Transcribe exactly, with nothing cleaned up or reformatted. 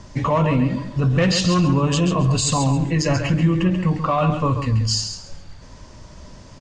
recording, the best-known version of the song is attributed to Carl Perkins.